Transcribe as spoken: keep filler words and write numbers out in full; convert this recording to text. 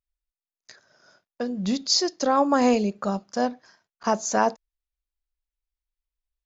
In Dútske traumahelikopter hat saterdei